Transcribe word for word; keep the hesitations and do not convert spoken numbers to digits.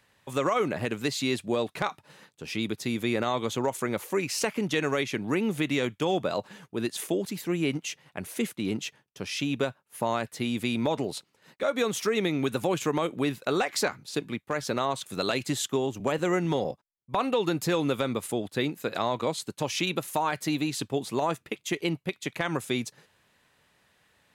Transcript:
of their own ahead of this year's World Cup. Toshiba T V and Argos are offering a free second-generation Ring Video doorbell with its forty-three inch and fifty inch Toshiba Fire T V models. Go beyond streaming with the voice remote with Alexa. Simply press and ask for the latest scores, weather and more. Bundled until November fourteenth at Argos, the Toshiba Fire T V supports live picture-in-picture camera feeds